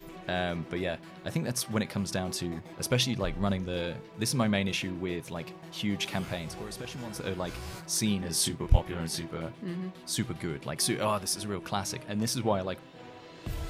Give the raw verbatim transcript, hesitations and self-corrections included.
Um, but yeah, I think that's when it comes down to, especially like running the, this is my main issue with like huge campaigns, or especially ones that are like seen as super popular and super, mm-hmm. super good. Like, oh, this is a real classic. And this is why I like